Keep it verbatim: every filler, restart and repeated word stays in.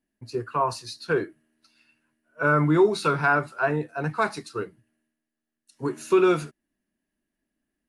into your classes too. Um, we also have a, an aquatics room, which full of